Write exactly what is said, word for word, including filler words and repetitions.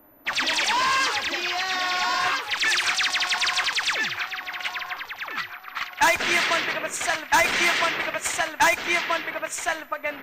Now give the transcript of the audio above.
I keep on picking up myself. I keep on picking up myself. I keep on picking up myself again.